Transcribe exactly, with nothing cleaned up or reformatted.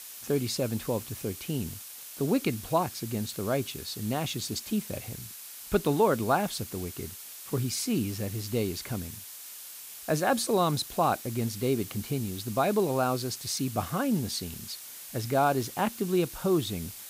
thirty-seven, twelve to thirteen. The wicked plots against the righteous and gnashes his teeth at him. But the Lord laughs at the wicked, for he sees that his day is coming. As Absalom's plot against David continues, the Bible allows us to see behind the scenes as God is actively opposing